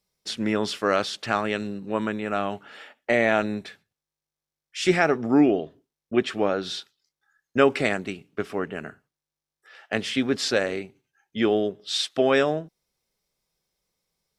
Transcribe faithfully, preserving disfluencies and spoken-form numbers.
meals for us, Italian woman, you know, and she had a rule, which was no candy before dinner. And she would say, you'll spoil